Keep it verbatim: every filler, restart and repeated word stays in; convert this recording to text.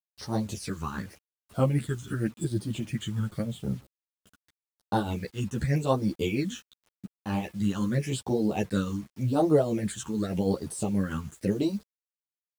trying to survive. How many kids are, is a teacher teaching in a classroom? Um, it depends on the age. At the elementary school, at the younger elementary school level, it's somewhere around thirty.